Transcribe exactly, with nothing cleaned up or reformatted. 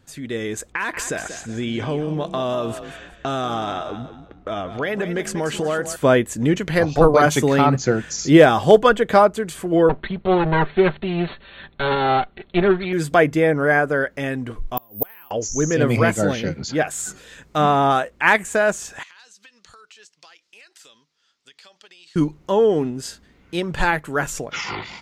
two days, Access, the home of uh, uh, random mixed martial arts fights, New Japan Pro Wrestling, concerts. Yeah, a whole bunch of concerts for people in their fifties, uh, interviews by Dan Rather, and uh, wow, Women Sammy of Wrestling. Yes, uh, Access has been purchased by Anthem, the company who owns Impact Wrestling.